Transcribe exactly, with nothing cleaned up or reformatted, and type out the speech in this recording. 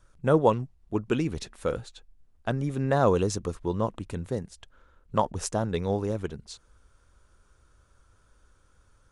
No one would believe it at first, and even now Elizabeth will not be convinced, notwithstanding all the evidence.